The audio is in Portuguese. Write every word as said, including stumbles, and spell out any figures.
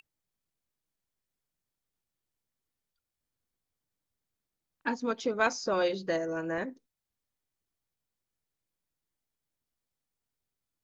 As motivações dela, né?